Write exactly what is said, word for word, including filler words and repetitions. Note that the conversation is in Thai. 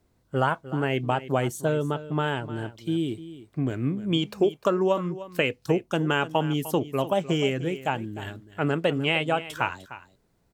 รักในบัดไวเซอร์มากๆนะครับที่เหมือนมีทุกข์ก็ร่วมเสพทุกข์กันมาพอมีสุขเราก็เฮด้วยกันนะครับอันนั้นเป็นแง่ยอดขาย